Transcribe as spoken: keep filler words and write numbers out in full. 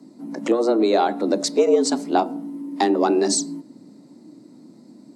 the closer we are to the experience of love and oneness